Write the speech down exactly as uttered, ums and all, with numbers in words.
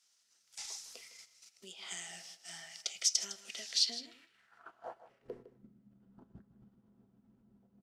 We have uh, textile production.